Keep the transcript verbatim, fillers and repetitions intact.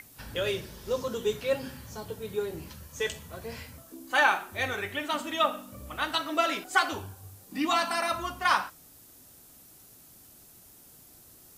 Yoi, lu kudu bikin satu video ini. Sip. Oke. Okay. Saya, Eno dari Clean Sound Studio, menantang kembali satu Diwatara Putra.